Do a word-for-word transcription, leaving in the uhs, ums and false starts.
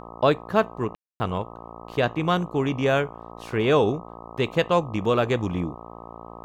অখ্যাত প্ৰতিষ্ঠানক খ্যাতিমান কৰি দিয়াৰ শ্ৰেয়ও তেখেতক দিব লাগে বুলিও